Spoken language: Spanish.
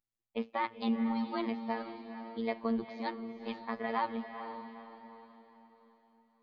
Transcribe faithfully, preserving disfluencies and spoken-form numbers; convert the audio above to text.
Está en muy buen estado, y la conducción es agradable.